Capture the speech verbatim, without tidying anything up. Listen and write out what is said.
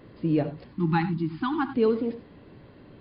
no bairro de São Mateus, em